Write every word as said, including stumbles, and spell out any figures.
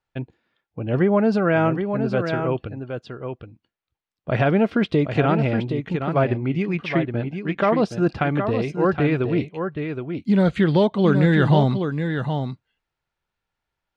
when everyone is around, everyone is around, open, and the vets are open. By having a first aid kit on hand, you can provide immediately treatment, regardless of the time of day or day of the week. Or day of the week. You know, if you're local or near your home, or near your home.